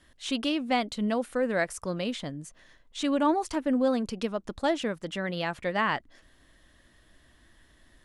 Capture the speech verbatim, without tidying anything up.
She gave vent to no further exclamations. She would almost have been willing to give up the pleasure of the journey after that.